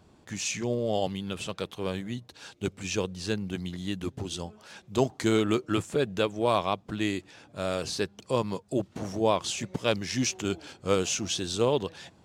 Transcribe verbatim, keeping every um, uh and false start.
en mille neuf cent quatre-vingt-huit de plusieurs dizaines de milliers d'opposants. Donc euh, le, le fait d'avoir appelé euh, cet homme au pouvoir suprême juste euh, sous ses ordres